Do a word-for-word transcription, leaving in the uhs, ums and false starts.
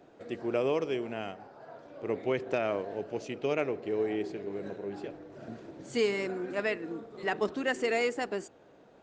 Articulador de una propuesta opositora a lo que hoy es el gobierno provincial. Sí, a ver, la postura será esa, pues